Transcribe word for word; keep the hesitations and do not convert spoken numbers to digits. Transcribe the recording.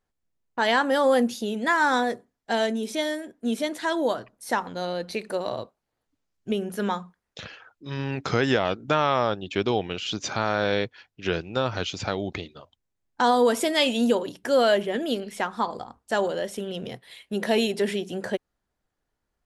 好呀，没有问题。那呃，你先你先猜我想的这个名字吗？嗯，可以啊。那你觉得我们是猜人呢，还是猜物品呢？呃，我现在已经有一个人名想好了，在我的心里面，你可以就是已经可以。